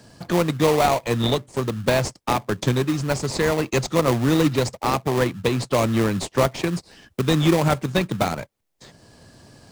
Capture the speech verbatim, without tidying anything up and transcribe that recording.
going to go out and look for the best opportunities necessarily. It's going to really just operate based on your instructions, but then you don't have to think about it.